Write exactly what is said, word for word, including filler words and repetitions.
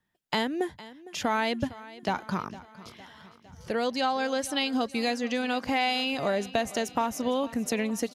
m tribe dot com. Thrilled y'all are listening. Hope you guys are doing okay, or as best as possible considering the situation.